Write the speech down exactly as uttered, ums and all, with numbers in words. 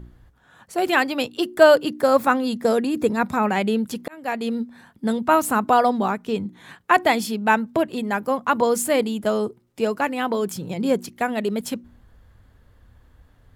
所以听姐妹，一哥一哥放一哥，你一定要泡来啉，一工甲啉两包三包拢无要紧。啊，但是万不因若讲啊无说你都着甲领无钱诶，你着一工甲啉要七。